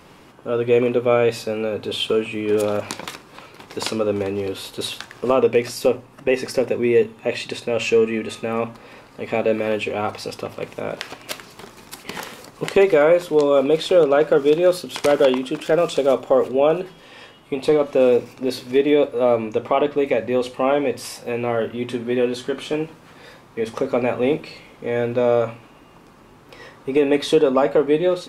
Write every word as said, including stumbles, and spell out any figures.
uh, the gaming device, and it just shows you uh, just some of the menus. Just a lot of the basic stuff, basic stuff that we actually just now showed you just now, like how to manage your apps and stuff like that. Okay guys, well uh, make sure to like our video, subscribe to our YouTube channel, check out part one. You can check out the this video, um, the product link at Deals Prime. It's in our YouTube video description. You just click on that link, and uh, again, make sure to like our videos,